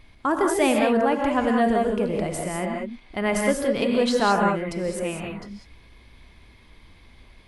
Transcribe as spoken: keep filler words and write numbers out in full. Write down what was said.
All the same, I would like to have another look at it, I said, and I slipped an English sovereign into his hand.